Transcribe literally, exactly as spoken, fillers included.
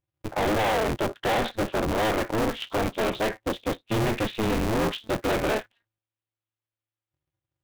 haurà, en tot cas, de formular recurs contra els actes que estime que siguin nuls de ple dret.